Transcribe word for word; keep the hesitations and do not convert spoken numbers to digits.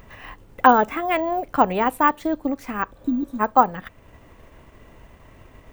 เอ่อ ถ้างั้นขออนุญาตทราบชื่อคุณลูกช้า คุณลูกค้าก่อนนะคะ